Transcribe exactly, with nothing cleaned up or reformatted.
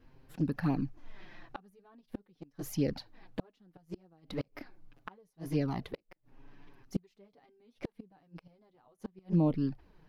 bekam. Aber sie war nicht wirklich interessiert. Deutschland war sehr weit weg. Alles war sehr weit weg. Sie bestellte einen Milchkaffee bei einem Kellner, der aussah wie ein Model.